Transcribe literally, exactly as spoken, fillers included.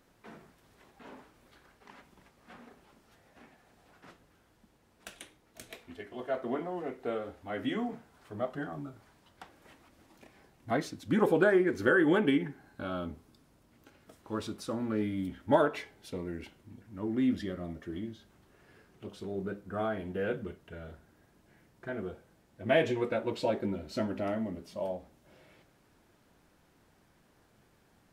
You take a look out the window at uh, my view from up here on the nice, it's a beautiful day. It's very windy. Uh, of course, it's only March, so there's no leaves yet on the trees. Looks a little bit dry and dead, but uh, kind of a, imagine what that looks like in the summertime when it's all